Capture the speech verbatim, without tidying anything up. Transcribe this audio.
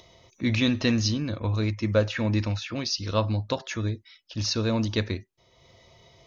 Nguyễn Tenzin aurait été battu en détention et si gravement torturé qu'il serait handicapé.